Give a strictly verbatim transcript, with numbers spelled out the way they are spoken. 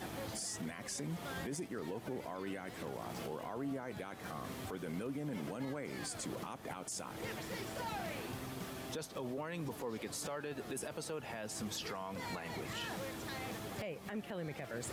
Snacksing? Visit your local R E I co-op or R E I dot com for the million and one ways to opt outside. Just a warning before we get started, this episode has some strong language. Hey, I'm Kelly McEvers.